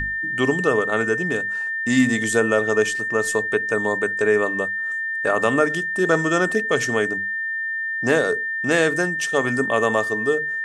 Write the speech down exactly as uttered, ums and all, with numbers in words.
durumu da var. Hani dedim ya, iyiydi, güzeldi arkadaşlıklar, sohbetler, muhabbetler, eyvallah. E adamlar gitti, ben bu dönem tek başımaydım. Ne ne evden çıkabildim adam akıllı,